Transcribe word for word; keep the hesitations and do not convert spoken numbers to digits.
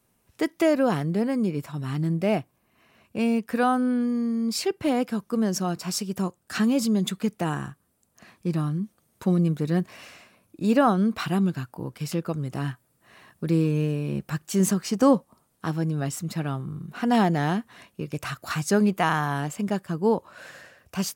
뜻대로 안 되는 일이 더 많은데 예, 그런 실패 겪으면서 자식이 더 강해지면 좋겠다. 이런 부모님들은 이런 바람을 갖고 계실 겁니다. 우리 박진석 씨도 아버님 말씀처럼 하나하나 이렇게 다 과정이다 생각하고 다시